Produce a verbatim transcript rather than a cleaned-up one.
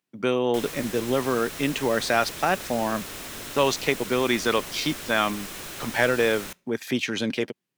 build and deliver into our SaaS platform those capabilities that'll keep them competitive with features and capabilities.